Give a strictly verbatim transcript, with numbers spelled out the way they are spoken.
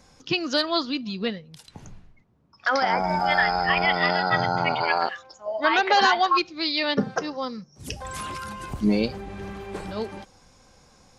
King Zen was with you winning. Oh wait, I didn't win. I, I don't, I don't have a picture of that. So remember that one v three you and two one? Me? Nope.